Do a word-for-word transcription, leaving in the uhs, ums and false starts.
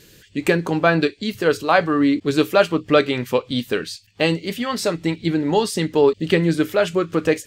You can combine the Ethers library with the Flashbolt plugin for Ethers. And if you want something even more simple, you can use the Flashbolt Protect